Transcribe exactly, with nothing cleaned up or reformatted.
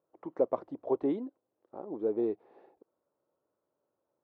toute la partie protéines. Hein, vous avez